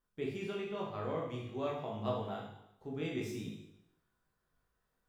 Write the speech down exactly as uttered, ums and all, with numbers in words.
পেশীজনিত হাড়ৰ বিষ হোৱাৰ সম্ভাৱনা খুবেই বেছি।